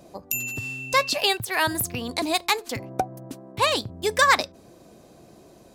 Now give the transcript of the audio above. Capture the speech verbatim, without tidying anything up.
Touch your answer on the screen and hit enter. Hey, you got it!